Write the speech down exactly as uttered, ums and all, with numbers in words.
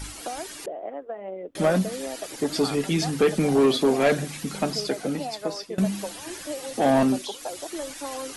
Ich meine, gibt es solche Riesenbecken, wo du so reinhüpfen kannst, da kann nichts passieren. Und